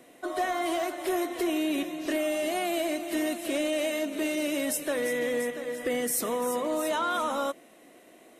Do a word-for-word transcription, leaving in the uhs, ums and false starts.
दहकती रेत के बिस्तर पे सोया